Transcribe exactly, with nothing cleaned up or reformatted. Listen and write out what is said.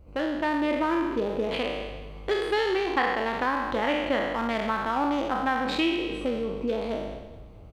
Film का निर्माण किया गया है। इस फिल्म में हर कलाकार, डायरेक्टर और निर्माताओं ने अपना विशेष सहयोग दिया है।